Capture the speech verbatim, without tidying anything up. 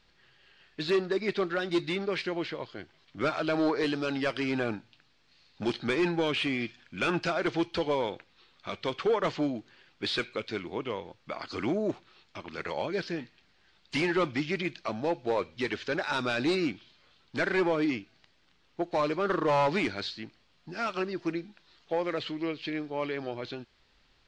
زندگیتون رنگ دین داشته باشه آخه. و علموا علما یقینا، مطمئن باشید، لن تعرفوا التقی حتی تعرفوا بسبقة الهدى بعقلوه، عقل رعایت. دین را بگیرید اما با گرفتن عملی، نه روایی. و غالبا راوی هستیم، نقل میکنیم قال رسول الله چنین، قال امام حسن.